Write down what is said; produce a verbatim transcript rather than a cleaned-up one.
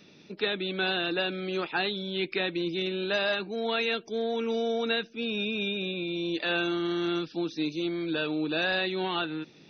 بما لم يحيك به الله ويقولون في أنفسهم لولا يعذب